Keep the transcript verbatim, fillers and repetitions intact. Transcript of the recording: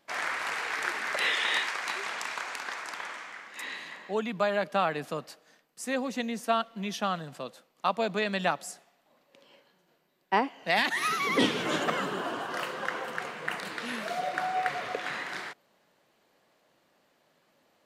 Oli Bajraktari, thot, pse hoqe nishanin, thot, apo e bëje me laps? E? E?